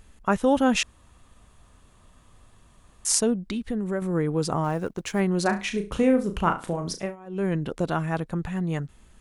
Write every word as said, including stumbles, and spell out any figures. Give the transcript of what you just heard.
I thought I should. So deep in reverie was I that the train was actually clear of the platforms ere I learned that I had a companion.